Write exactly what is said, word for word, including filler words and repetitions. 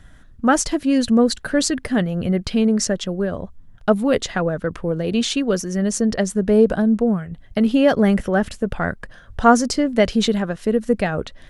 must have used most cursed cunning in obtaining such a will, of which, however, poor lady, she was as innocent as the babe unborn, and he at length left the park, positive that he should have a fit of the gout,